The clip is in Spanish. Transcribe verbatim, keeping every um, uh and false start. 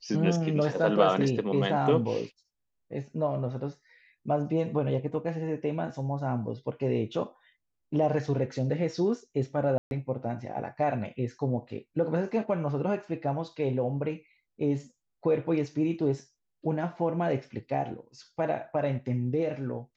Si no es que Mm, no nos es ha tanto salvado en este así, es a momento. ambos. Es, no, nosotros más bien, bueno, ya que tocas ese tema, somos ambos, porque de hecho la resurrección de Jesús es para darle importancia a la carne. Es como que, lo que pasa es que cuando nosotros explicamos que el hombre es cuerpo y espíritu, es una forma de explicarlo, es para, para entenderlo